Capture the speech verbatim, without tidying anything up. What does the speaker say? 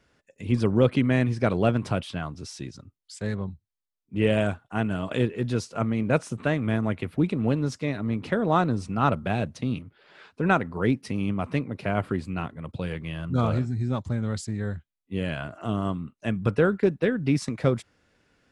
He's a rookie, man. He's got eleven touchdowns this season. Save him. Yeah, I know. It it just, I mean, that's the thing, man. Like, if we can win this game, I mean, Carolina's not a bad team. They're not a great team. I think McCaffrey's not going to play again. No, but, he's he's not playing the rest of the year. Yeah. Um. And but they're good. They're a decent coach.